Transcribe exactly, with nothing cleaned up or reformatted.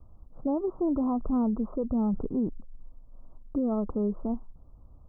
Never seem to have time to sit down to eat. Dear old Teresa.